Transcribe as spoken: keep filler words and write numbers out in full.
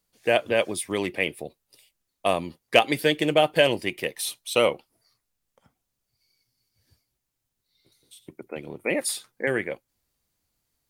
that that was really painful. Um, got me thinking about penalty kicks. So, stupid thing will advance. There we go.